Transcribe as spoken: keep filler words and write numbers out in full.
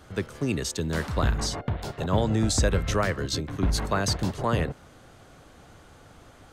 the cleanest in their class. An all-new set of drivers includes class-compliant